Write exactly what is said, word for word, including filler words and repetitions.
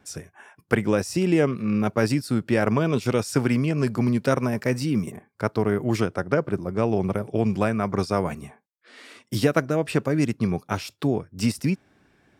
пригласили на позицию пиар-менеджера современной гуманитарной академии, которая уже тогда предлагала он- онлайн-образование. И я тогда вообще поверить не мог, а что, действительно